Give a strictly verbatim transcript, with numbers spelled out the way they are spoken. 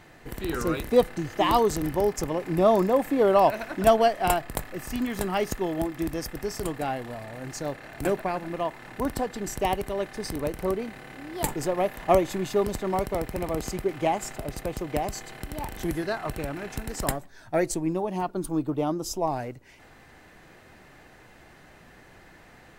Fear, say right? fifty thousand volts of electricity. No, no fear at all. You know what? Uh, seniors in high school won't do this, but this little guy will, and so no problem at all. We're touching static electricity, right, Cody? Yeah. Is that right? All right, should we show Mister Mark our kind of our secret guest, our special guest? Yeah. Should we do that? Okay, I'm going to turn this off. All right, so we know what happens when we go down the slide.